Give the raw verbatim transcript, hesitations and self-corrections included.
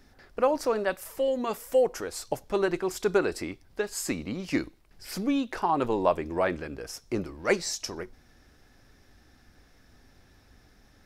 but also in that former fortress of political stability, the C D U. Three carnival-loving Rhinelanders in the race to